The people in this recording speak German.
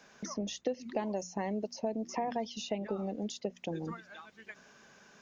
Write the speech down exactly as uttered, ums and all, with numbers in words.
Zum Stift Gandersheim bezeugen zahlreiche Schenkungen und Stiftungen.